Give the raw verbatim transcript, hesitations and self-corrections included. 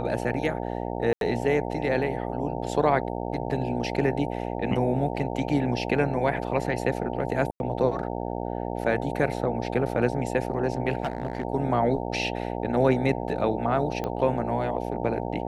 أبقى سريع، آه، ازاي ابتدي الاقي حلول بسرعة جدا للمشكلة دي. انه ممكن تيجي المشكلة انه واحد خلاص هيسافر دلوقتي قاعد في المطار، فدي كارثة ومشكلة، فلازم يسافر ولازم يلحق. ممكن يكون معهوش ان هو يمد او معهوش اقامة ان هو يقعد في البلد دي.